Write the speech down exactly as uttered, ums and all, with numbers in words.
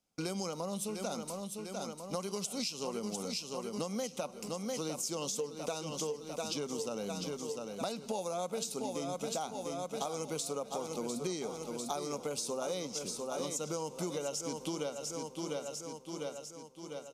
Le mura, ma non soltanto, ma non, soltanto mura, non ricostruisce solo le mura, solo non mette a non mette protezione soltanto, soltanto Gerusalemme, Gerusalemme, ma il povero aveva perso l'identità, avevano perso il rapporto con Dio, avevano perso la legge, non sapevano più che la scrittura, la scrittura, la scrittura, la scrittura